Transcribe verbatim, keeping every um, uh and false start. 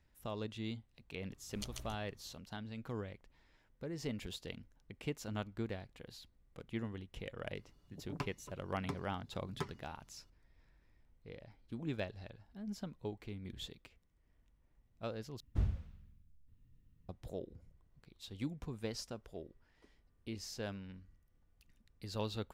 Mythology, again, it's simplified, it's sometimes incorrect, but it's interesting. The kids are not good actors, but you don't really care, right? The two kids that are running around talking to the guards. Yeah, Jul i Valhall, and some okay music. Oh, there's also Bro. Okay, so Jul på Vesterbro is um is also a